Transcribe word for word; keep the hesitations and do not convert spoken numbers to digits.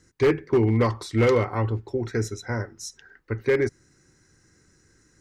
Deadpool knocks Loa out of Cortez's hands, but then is